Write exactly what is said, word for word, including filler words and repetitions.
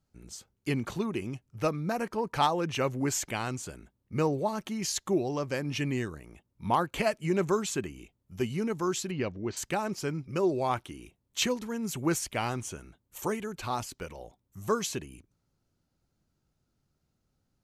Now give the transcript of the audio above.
including the Medical College of Wisconsin, Milwaukee School of Engineering, Marquette University, the University of Wisconsin-Milwaukee, Children's Wisconsin, Froedtert Hospital, Versity,